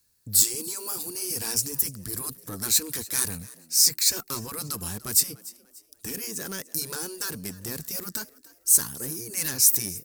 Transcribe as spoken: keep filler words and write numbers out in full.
जेएनयूमा हुने राजनीतिक विरोध प्रदर्शनका कारण शिक्षा अवरुद्ध भएपछि धेरैजना इमानदार विद्यार्थीहरू त साह्रै निराश थिए।